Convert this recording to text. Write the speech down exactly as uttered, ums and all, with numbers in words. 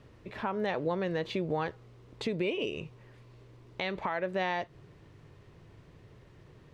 become that woman that you want to be. And part of that